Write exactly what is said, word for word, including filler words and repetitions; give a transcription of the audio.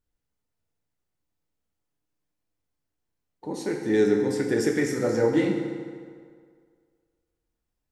Com certeza, com certeza. Você pensa em trazer alguém?